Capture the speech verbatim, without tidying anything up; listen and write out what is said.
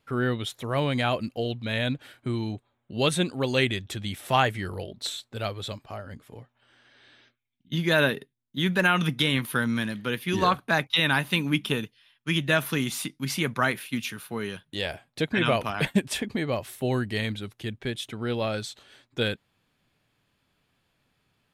career was throwing out an old man who wasn't related to the five-year-olds that I was umpiring for. You gotta, you've been out of the game for a minute, but if you yeah. lock back in, I think we could, we could definitely see, we see a bright future for you. Yeah, it took me about, umpire. it took me about four games of kid pitch to realize that